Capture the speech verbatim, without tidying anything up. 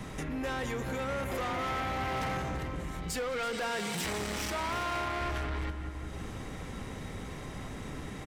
那又何妨？就让大雨冲刷。